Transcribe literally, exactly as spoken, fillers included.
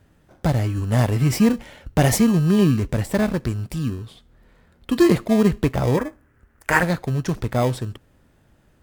para ayunar, es decir, para ser humildes, para estar arrepentidos. ¿Tú te descubres pecador? ¿Cargas con muchos pecados en tu